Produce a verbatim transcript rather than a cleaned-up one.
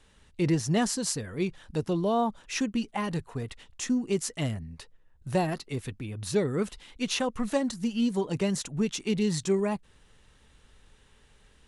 It is necessary that the law should be adequate to its end, that, if it be observed, it shall prevent the evil against which it is directed.